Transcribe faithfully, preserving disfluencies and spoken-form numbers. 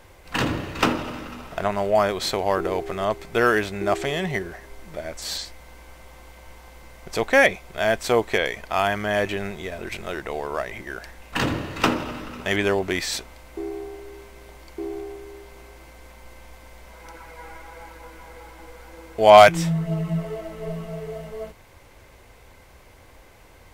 I don't know why it was so hard to open up. There is nothing in here. That's... It's okay. That's okay. I imagine... Yeah, there's another door right here. Maybe there will be... S what?